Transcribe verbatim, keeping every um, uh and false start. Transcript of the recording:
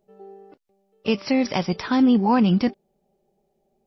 It serves as a timely warning to